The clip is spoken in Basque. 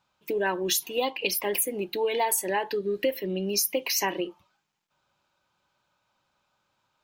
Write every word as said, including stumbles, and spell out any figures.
Egitura guztiak estaltzen dituela salatu dute feministek sarri.